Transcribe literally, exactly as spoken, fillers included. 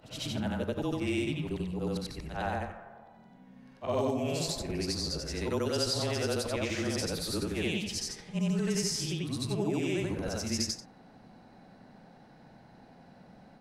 Tinha batuque do que vamos pintar. Alguns, presos às reprovações das paixões absorventes, endurecidos no erro das